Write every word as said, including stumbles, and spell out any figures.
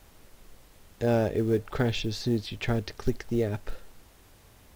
uh, it would crash as soon as you tried to click the app.